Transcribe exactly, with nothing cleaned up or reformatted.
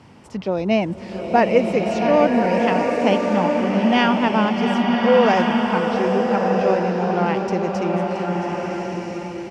to join in. But it's extraordinary how it's taken off, and we now have artists from all over the country who come and join in all our activities.